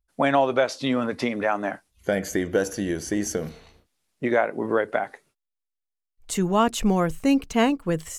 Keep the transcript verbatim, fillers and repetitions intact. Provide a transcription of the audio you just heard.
Wayne, all the best to you and the team down there. Thanks, Steve. Best to you. See you soon. You got it. We'll be right back. To watch more Think Tank with